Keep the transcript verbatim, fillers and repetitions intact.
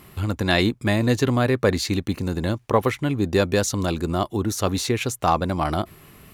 നിർവഹണത്തിനായി മാനേജർമാരെ പരിശീലിപ്പിക്കുന്നതിന് professional വിദ്യാഭ്യാസം നൽകുന്ന ഒരു സവിശേഷ സ്ഥാപനമാണ്